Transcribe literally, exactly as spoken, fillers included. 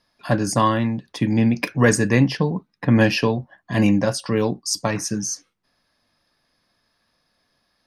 are designed to mimic residential, commercial and industrial spaces.